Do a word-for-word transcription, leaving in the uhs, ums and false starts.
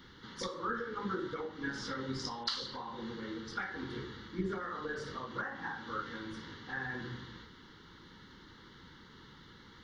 So version numbers don't necessarily solve the problem the way you expect them to. These are a list of Red Hat versions, and